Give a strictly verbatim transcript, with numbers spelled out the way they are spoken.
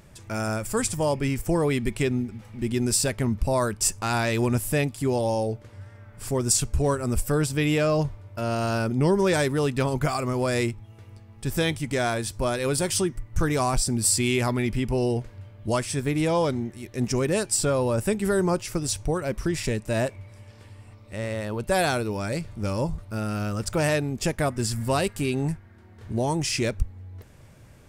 Uh, first of all, before we begin begin the second part, I want to thank you all for the support on the first video. Uh, normally, I really don't go out of my way to thank you guys, but it was actually pretty awesome to see how many people watched the video and enjoyed it. So uh, thank you very much for the support. I appreciate that. And with that out of the way, though, uh, let's go ahead and check out this Viking longship.